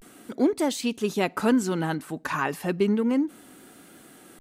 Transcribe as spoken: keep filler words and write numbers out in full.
unterschiedlicher Konsonant-Vokal-Verbindungen